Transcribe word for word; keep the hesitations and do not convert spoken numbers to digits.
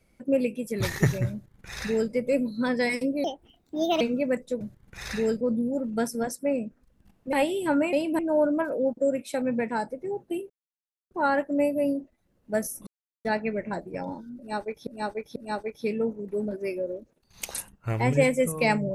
में लेके चले गए बोलते थे वहां जाएंगे ये करेंगे बच्चों को बोल को दूर बस बस में भाई हमें नहीं भाई नॉर्मल ऑटो रिक्शा में बैठाते थे वो कहीं पार्क में कहीं बस जाके बैठा दिया वहां यहाँ पे यहाँ पे यहाँ पे खेलो कूदो मजे करो ऐसे हमने ऐसे तो स्कैम हो